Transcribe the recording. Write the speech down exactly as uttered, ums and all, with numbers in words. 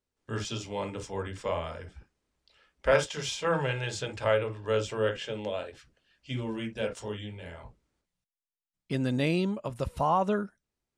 verses one to forty-five. Pastor's sermon is entitled Resurrection Life. He will read that for you now. In the name of the Father,